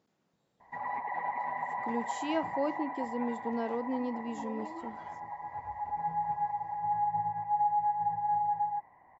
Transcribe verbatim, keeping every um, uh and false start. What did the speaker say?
включи охотники за международной недвижимостью.